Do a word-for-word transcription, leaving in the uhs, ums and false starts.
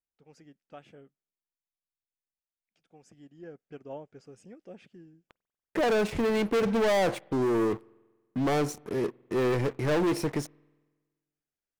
Tu consegui, tu acha que tu conseguiria perdoar uma pessoa assim, ou tu acha que... Cara, eu acho que nem perdoar, tipo... Mas, é, é, realmente, essa questão